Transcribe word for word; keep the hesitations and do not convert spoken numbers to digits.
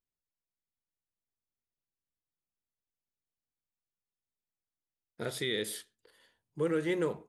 Así es. Bueno, Gino,